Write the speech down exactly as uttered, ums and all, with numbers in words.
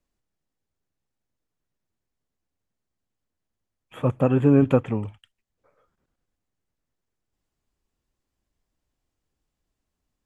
فاضطريت ان انت تروح.